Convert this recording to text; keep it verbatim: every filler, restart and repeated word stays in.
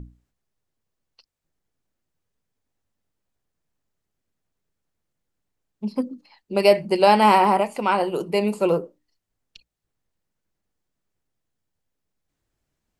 بجد لو انا هركم على اللي قدامي خلاص.